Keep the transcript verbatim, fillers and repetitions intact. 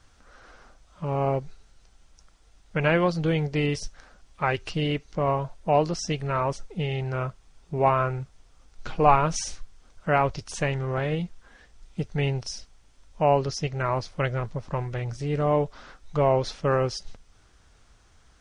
Uh, when I was doing this, I keep uh, all the signals in uh, one class routed same way. It means all the signals, for example, from bank zero goes first